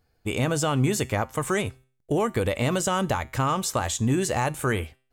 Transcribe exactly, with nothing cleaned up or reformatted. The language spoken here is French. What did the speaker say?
the Amazon Music app for free, or go to amazon dot com slash news ad free.